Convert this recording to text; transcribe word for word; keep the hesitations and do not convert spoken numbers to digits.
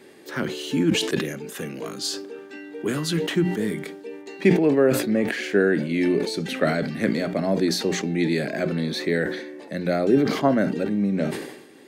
That's how huge the damn thing was. Whales are too big. People of Earth, make sure you subscribe and hit me up on all these social media avenues here, and uh, leave a comment letting me know.